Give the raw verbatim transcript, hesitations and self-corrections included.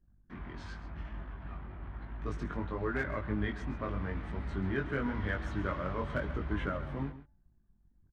Dass die Kontrolle auch im nächsten Parlament funktioniert. Wir haben im Herbst wieder Eurofighter beschaffen.